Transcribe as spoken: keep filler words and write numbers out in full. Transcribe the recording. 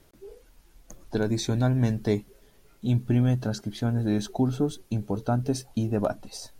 Tradicionalmente, imprime transcripciones de discursos importantes y debates.